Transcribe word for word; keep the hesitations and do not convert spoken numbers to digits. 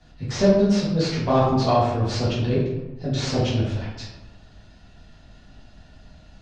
Acceptance of Mister Botham's offer of such a date and to such an effect.